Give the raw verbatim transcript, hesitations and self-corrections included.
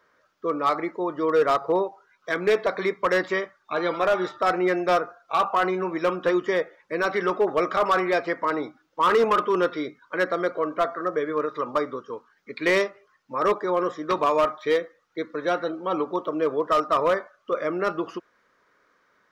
तो नागरिको जोड़े राखो, एमने तकलीफ पड़े छे। आज अमरा विस्तारनी अंदर आ पाणीनुं विलंब थयुं छे, एनाथी लोको वलखा मारी रह्या छे। पाणी पाणी मळतुं नथी अने तमे कोन्ट्राक्टरने बे बे वर्ष लंबाई दो छो। एटले मारो कहेवानो सीधो भावार्थ छे के प्रजातंत्रमां लोको तमने वोट आलता होय तो एमना दुख